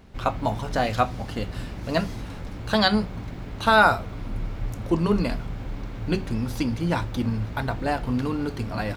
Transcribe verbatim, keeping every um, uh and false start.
ครับหมอเข้าใจครับโอเคงั้นถ้างั้นถ้าคุณนุ่นเนี่ยนึกถึงสิ่งที่อยากกินอันดับแรกคุณนุ่นนึกถึงอะไรอะ